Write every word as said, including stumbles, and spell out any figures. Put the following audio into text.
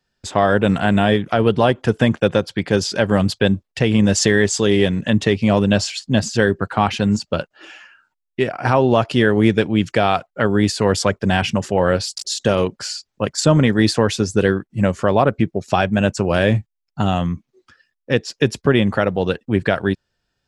is hard. And, and I, I would like to think that that's because everyone's been taking this seriously and, and taking all the ne- necessary precautions. But yeah, how lucky are we that we've got a resource like the National Forest, Stokes, like so many resources that are, you know, for a lot of people, five minutes away. Um, it's, it's pretty incredible that we've got resources